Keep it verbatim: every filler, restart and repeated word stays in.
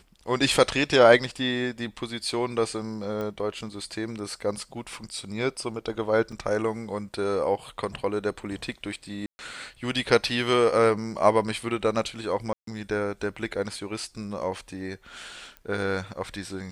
Und ich vertrete ja eigentlich die, die Position, dass im äh, deutschen System das ganz gut funktioniert, so mit der Gewaltenteilung und äh, auch Kontrolle der Politik durch die Judikative. Ähm, aber mich würde dann natürlich auch mal irgendwie der, der Blick eines Juristen auf die, äh, auf diese